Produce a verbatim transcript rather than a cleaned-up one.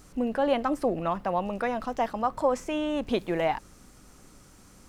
มึงก็เรียนต้องสูงเนาะแต่ว่ามึงก็ยังเข้าใจคำว่าโคซี่ผิดอยู่เลยอะ